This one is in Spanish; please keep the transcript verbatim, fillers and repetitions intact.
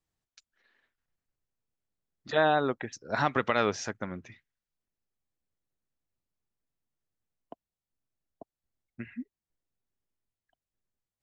Ya lo que... es- Ajá, preparados, exactamente. Ujú.